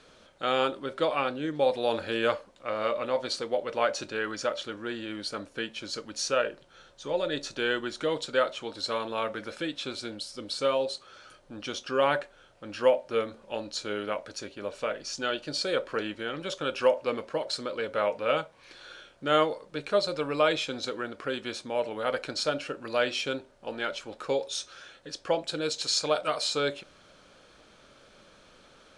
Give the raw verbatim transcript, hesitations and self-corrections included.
And we've got our new model on here, uh, and obviously what we'd like to do is actually reuse them features that we'd saved. So all I need to do is go to the actual design library, the features themselves, and just drag and drop them onto that particular face. Now you can see a preview, and I'm just going to drop them approximately about there. Now, because of the relations that were in the previous model, we had a concentric relation on the actual cuts. It's prompting us to select that circular.